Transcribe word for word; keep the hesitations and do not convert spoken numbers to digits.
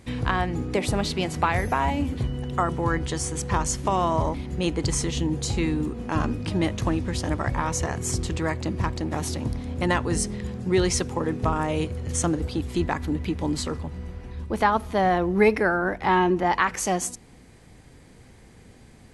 Um, there's so much to be inspired by. Our board just this past fall made the decision to um, commit twenty percent of our assets to direct impact investing, and that was really supported by some of the pe- feedback from the people in the circle. Without the rigor and the access